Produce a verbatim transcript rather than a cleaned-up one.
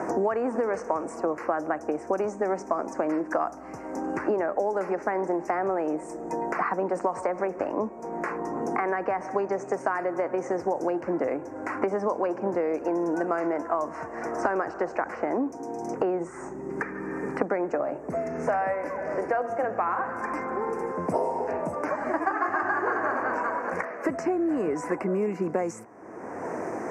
What is the response to a flood like this? What is the response when you've got, you know, all of your friends and families having just lost everything? And I guess we just decided that this is what we can do. This is what we can do in the moment of so much destruction, is to bring joy. So the dog's going to bark. For ten years, the community-based